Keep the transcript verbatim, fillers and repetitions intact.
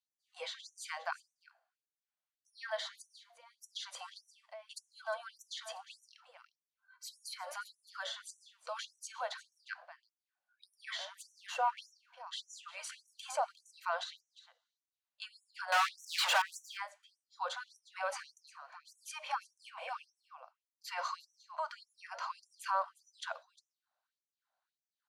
也是之前的。一样的时间时间事情 A 不能用事情 B 有，选择任何事情都是机会成本的。有时刷票是属于低效的方式，因为可能去刷时间，火车没有抢到，机票也没有用了，最后不得已要投一舱或者